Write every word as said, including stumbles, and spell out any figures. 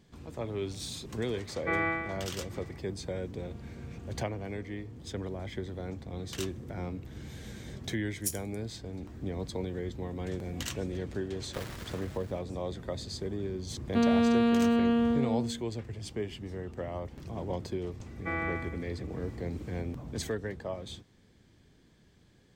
I thought it was really exciting. Uh, I thought the kids had uh, a ton of energy, similar to last year's event, honestly. Um, two years we've done this, and you know it's only raised more money than, than the year previous. So seventy-four thousand dollars across the city is fantastic. And I think you know all the schools that participated should be very proud. Uh, well, too, you know, they did amazing work, and, and it's for a great cause.